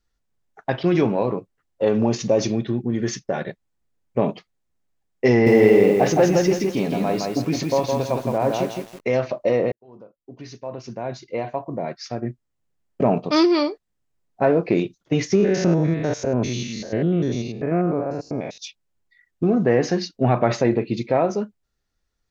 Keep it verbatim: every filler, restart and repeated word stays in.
Aqui onde eu moro é uma cidade muito universitária. Pronto. É, a cidade em si é pequena, mas o principal assim, da faculdade é, a, fa- é o principal da cidade é a faculdade, sabe? Pronto. Uhum. Aí, ok. Tem sempre essa movimentação de anos, semestre. Numa dessas, um rapaz saiu daqui de casa